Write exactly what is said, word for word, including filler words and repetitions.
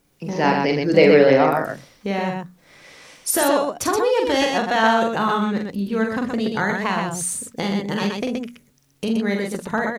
exactly and who they really are. Yeah. So tell me a bit about um, your company, Art House, and, and I think Ingrid is a part